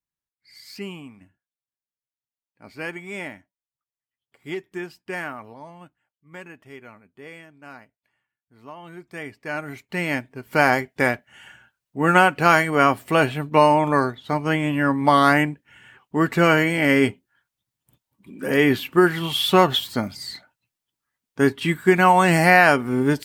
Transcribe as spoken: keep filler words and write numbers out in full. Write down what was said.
seen. I'll say it again. Get this down. Long, meditate on it day and night. As long as it takes to understand the fact that we're not talking about flesh and bone or something in your mind. We're talking a, a spiritual substance that you can only have if it's